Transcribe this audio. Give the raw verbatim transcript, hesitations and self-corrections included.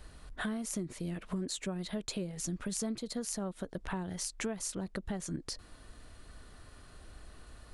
Hyacinthia at once dried her tears and presented herself at the palace dressed like a peasant.